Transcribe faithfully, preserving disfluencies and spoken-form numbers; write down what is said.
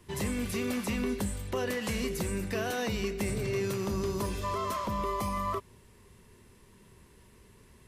झिम झिम झिम परली झिमकाई देऊ।